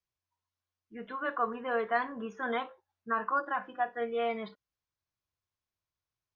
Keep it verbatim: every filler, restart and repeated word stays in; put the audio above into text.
Youtubeko bideoetan gizonek narkotrafikatzaileen estortzioa egiten dute.